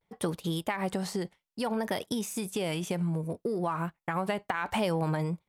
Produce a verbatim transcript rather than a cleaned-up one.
主题大概就是用那个异世界的一些魔物啊，然后再搭配我们